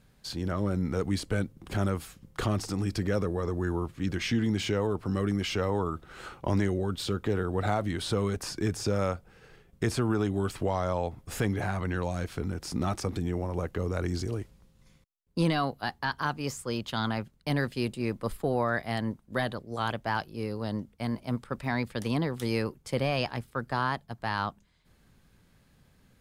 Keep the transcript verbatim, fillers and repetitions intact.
you know, and that we spent kind of constantly together, whether we were either shooting the show or promoting the show or on the awards circuit or what have you. So it's it's uh, it's a really worthwhile thing to have in your life, and it's not something you want to let go that easily. You know, obviously, John, I've interviewed you before and read a lot about you, and, and, and preparing for the interview today, I forgot about